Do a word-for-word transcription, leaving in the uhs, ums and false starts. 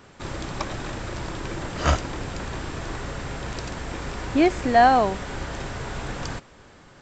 You slow.